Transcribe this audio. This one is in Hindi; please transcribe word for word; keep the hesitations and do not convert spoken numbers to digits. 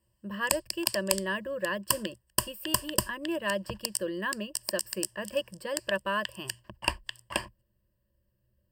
भारत के तमिलनाडु राज्य में किसी भी अन्य राज्य की तुलना में सबसे अधिक जलप्रपात हैं।